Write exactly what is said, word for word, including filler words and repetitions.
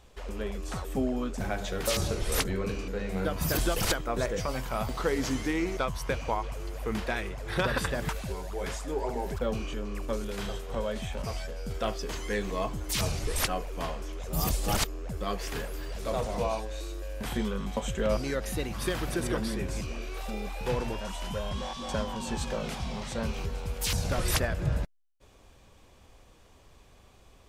Leads forward. Hatcher, dubstep, whatever you want it to be, man. Dubstep, dubstep, dubstep. Electronica. Crazy D. Dubstepper from Day. Dubstep. Well, boy, Slaughter, Belgium, Poland, Croatia. Dubstep. Dubstep, Bengal. Dubstep. Dub files. Dubstep. Dub files. Finland, Austria. New York City. San Francisco. City. Baltimore. Amsterdam. San Francisco. Los Angeles. Dubstep.